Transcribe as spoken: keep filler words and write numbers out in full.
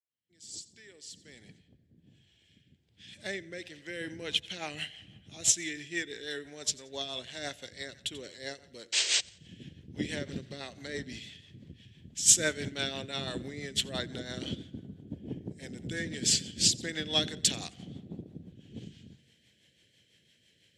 It's still spinning. Ain't making very much power. I see it hit it every once in a while, a half an amp to an amp, but we having about maybe seven mile an hour winds right now, and the thing is spinning like a top.